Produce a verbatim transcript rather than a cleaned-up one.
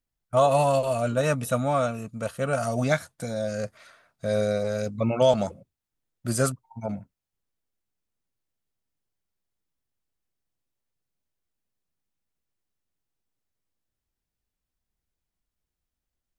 اه اه آه، اللي هي بيسموها باخرة او يخت، آه آه بانوراما. بزاز بانوراما.